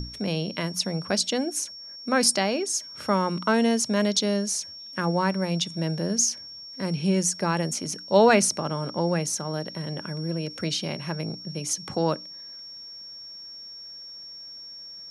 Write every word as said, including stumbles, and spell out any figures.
me answering questions most days from owners, managers, our wide range of members, and his guidance is always spot on, always solid, and I really appreciate having the support